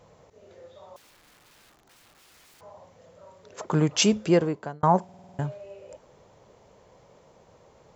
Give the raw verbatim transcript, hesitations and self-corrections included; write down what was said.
включи первый канал тнт